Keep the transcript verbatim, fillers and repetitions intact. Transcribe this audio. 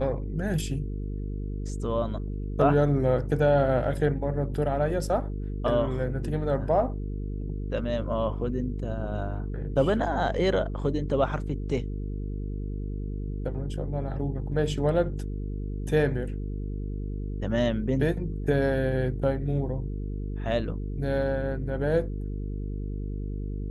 اه ماشي. اسطوانة. طب صح. يلا كده، آخر مرة الدور عليا صح؟ اه خد النتيجة من انت. أربعة. تمام اه خد انت. طب ماشي. انا ايه رأ... خد انت بقى حرف الت. طب إن شاء الله أنا هروبك. ماشي، ولد تامر. تمام. بنت. بنت آه، تيمورة. حلو. ن- نبات